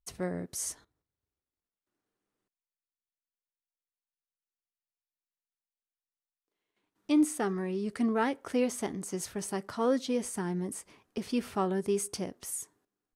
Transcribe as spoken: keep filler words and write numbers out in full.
It's verbs. In summary, you can write clear sentences for psychology assignments if you follow these tips.